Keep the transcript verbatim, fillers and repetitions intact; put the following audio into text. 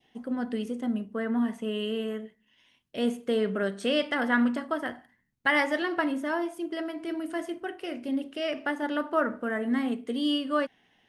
Y como tú dices, también podemos hacer este brochetas, o sea, muchas cosas. Para hacerlo empanizado es simplemente muy fácil porque tienes que pasarlo por, por harina de trigo.